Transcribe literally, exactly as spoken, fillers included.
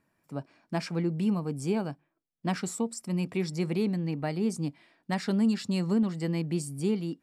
нашего любимого дела, наши собственные преждевременные болезни, наше нынешнее вынужденное безделье